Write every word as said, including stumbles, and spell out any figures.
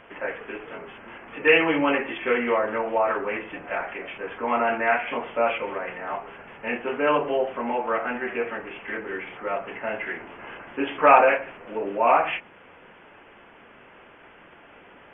type systems. Today we wanted to show you our no water wasted package that's going on national special right now, and it's available from over a hundred different distributors throughout the country. This product will wash,